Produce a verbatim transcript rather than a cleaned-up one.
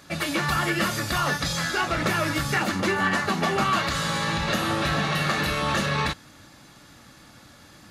Your body loves your soul. Somebody go with yourself. You wanna